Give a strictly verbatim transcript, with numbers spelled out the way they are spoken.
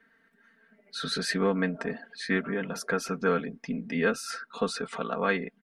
Sucesivamente, sirvió en las casas de Valentín Díaz, Josefa Lavalle.